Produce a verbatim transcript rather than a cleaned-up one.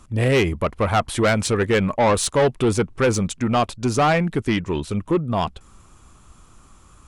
Nay, but perhaps you answer again, our sculptors at present do not design cathedrals, and could not.